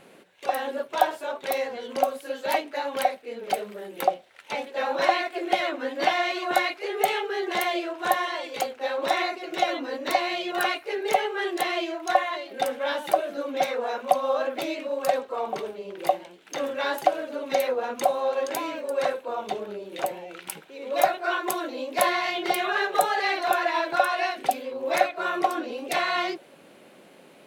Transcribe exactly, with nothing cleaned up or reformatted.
Quando passo ao pé das moças, então é que me maneio. Então é que me maneio, é que me maneio bem. Então é que me maneio, é que me maneio bem. Nos braços do meu amor vivo eu como ninguém. Nos braços do meu amor vivo eu como ninguém. Vivo eu como ninguém, meu amor agora, agora. Vivo eu como ninguém.